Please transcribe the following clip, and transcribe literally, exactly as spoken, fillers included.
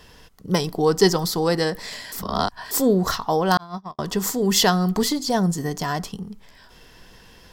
美国这种所谓的呃富豪啦，就富商，不是这样子的家庭。